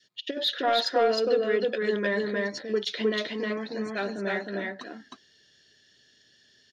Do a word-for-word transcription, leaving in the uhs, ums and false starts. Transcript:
Ships cross below the bridge of the Americas, which connect North and South America.